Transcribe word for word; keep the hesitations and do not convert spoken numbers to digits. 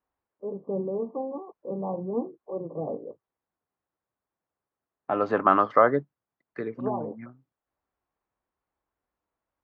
el teléfono, el avión o el radio. A los hermanos Rugged, teléfono, Radio. avión.